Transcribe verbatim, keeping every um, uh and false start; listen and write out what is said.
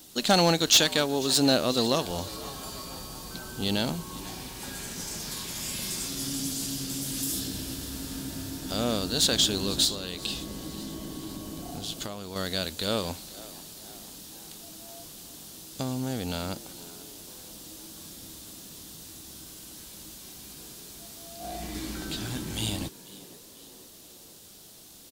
I kind of want to go check out what was in that other level. You know? Oh, this actually looks like this is probably where I gotta go. Oh, maybe not. God, man.